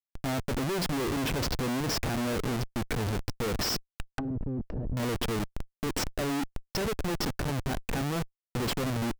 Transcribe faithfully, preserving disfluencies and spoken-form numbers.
Uh, but the reason we're interested in this camera is because of this Android technology. It's a dedicated compact camera that is running